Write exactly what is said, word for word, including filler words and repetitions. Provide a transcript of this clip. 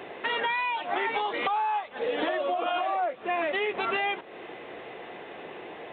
People fight! People fight! Need the damn